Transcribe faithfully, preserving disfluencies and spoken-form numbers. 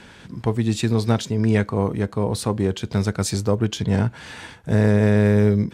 powiedzieć jednoznacznie mi jako, jako osobie, czy ten zakaz jest dobry, czy nie.